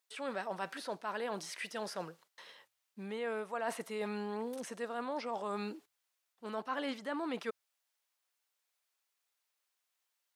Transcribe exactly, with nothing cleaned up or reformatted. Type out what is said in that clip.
on va, on va plus en parler, en discuter ensemble. Mais euh, voilà, c'était, c'était vraiment genre... Euh, on en parlait évidemment, mais que